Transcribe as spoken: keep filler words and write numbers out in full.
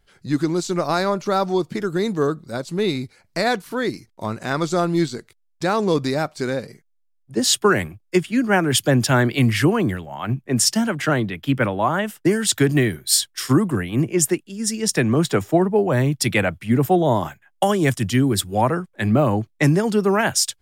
You can listen to Eye on Travel with Peter Greenberg, that's me, ad-free on Amazon Music. Download the app today. This spring, if you'd rather spend time enjoying your lawn instead of trying to keep it alive, there's good news. TruGreen is the easiest and most affordable way to get a beautiful lawn. All you have to do is water and mow, and they'll do the rest.